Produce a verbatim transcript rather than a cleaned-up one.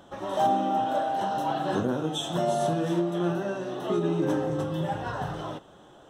Without a chance to imagine